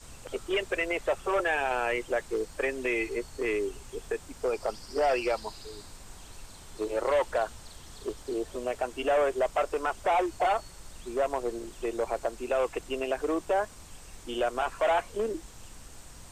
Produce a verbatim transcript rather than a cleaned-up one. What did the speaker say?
que siempre en esa zona es la que desprende este, este tipo de cantidad, digamos, de, de roca. Este, es un acantilado, es la parte más alta, digamos, de, de los acantilados que tienen las grutas, y la más frágil,